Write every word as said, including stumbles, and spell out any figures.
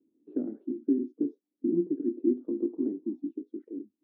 Archive ist es, die Integrität von Dokumenten sicherzustellen.